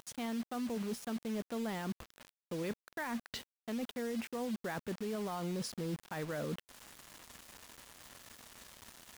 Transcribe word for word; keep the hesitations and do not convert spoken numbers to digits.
His hand fumbled with something at the lamp, the whip cracked, and the carriage rolled rapidly along the smooth high road.